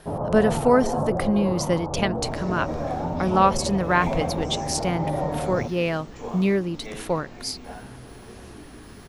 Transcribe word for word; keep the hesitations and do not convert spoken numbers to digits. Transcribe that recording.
About a fourth of the canoes that attempt to come up are lost in the rapids which extend from Fort Yale nearly to the forks.